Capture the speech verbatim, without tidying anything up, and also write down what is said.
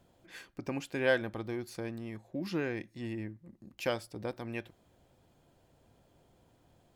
Потому что реально продаются они хуже и часто, да, там нету